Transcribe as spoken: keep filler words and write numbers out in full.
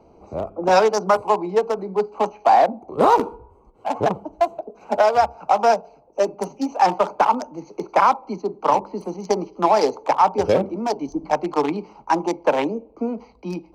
Ja. Und dann habe ich das mal probiert und ich musste fast speien. Ja. Ja. aber, aber das ist einfach dann, das, es gab diese Proxys, das ist ja nicht neu, es gab ja okay. schon immer diese Kategorie an Getränken, die